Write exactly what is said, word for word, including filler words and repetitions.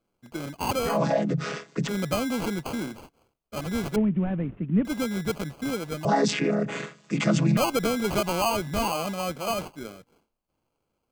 an auto head between the Bengals and the Chiefs. Um, it is going to have a significantly different feel than last year because we know the Bengals have arrived now, unlike last year.